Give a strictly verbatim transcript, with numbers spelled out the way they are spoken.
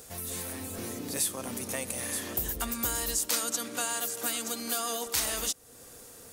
That's what I be thinking. I might as well jump out of plane with no parachute.